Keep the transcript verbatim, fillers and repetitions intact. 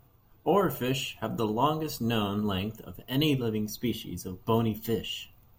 Oarfish have the longest known length of any living species of bony fish.